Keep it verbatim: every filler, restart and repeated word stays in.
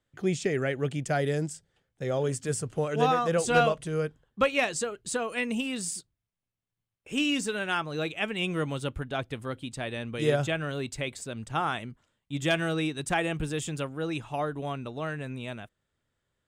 cliche, right? Rookie tight ends, they always disappoint. Well, they, they don't so, live up to it. But yeah, so so and he's he's an anomaly. Like Evan Ingram was a productive rookie tight end, but yeah. it generally takes them time. You generally the tight end position's a really hard one to learn in the N F L.